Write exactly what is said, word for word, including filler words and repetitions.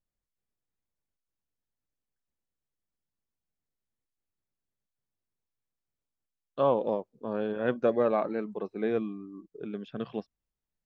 اه اه آه، هيبدأ بقى العقلية البرازيلية اللي مش هنخلص.